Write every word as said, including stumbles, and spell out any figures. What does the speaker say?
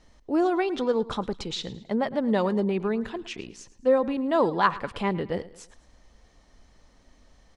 We'll arrange a little competition and let them know in the neighboring countries. There'll be no lack of candidates.